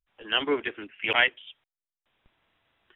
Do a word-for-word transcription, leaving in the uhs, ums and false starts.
a number of different field types.